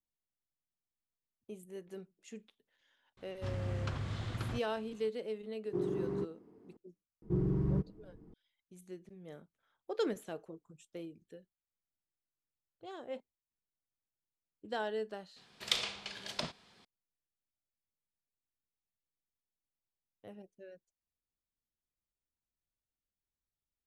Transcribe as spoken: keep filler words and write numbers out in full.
İzledim. Şu e, siyahileri evine götürüyordu bir kız. O değil mi? İzledim ya. O da mesela korkunç değildi. Ya eh, idare eder. Evet, evet.